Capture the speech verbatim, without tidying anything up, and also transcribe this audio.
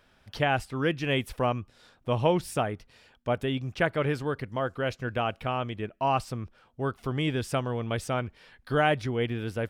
Cast originates from the host site, but uh, you can check out his work at mark greshner dot com. He did awesome work for me this summer when my son graduated, as I